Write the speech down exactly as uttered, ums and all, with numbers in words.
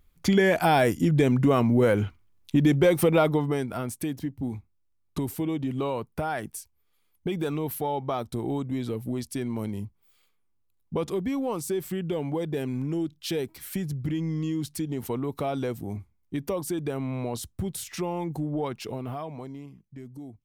clear eye if dem do am well. E dey beg federal government and state pipo to follow di law tight, make dem no fall back to old ways of wasting money. But Obi warn say freedom wey dem no check fit bring new stealing for local level. E tok say dem must put strong watch on how money dey go.